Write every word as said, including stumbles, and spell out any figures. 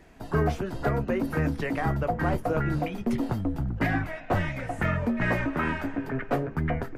Groceries don't make sense. Check out the price of meat. Everything is so damn high.